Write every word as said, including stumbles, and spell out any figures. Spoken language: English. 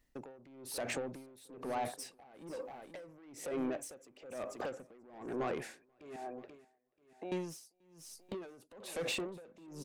physical abuse, sexual abuse, neglect, uh, you know, uh, everything that sets a kid up perfectly wrong in life. And these, these, you know, this book's fiction, but these